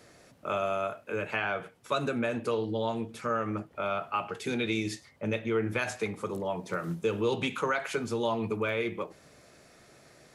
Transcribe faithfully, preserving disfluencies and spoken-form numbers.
uh, that have fundamental long-term uh, opportunities and that you're investing for the long term. There will be corrections along the way, but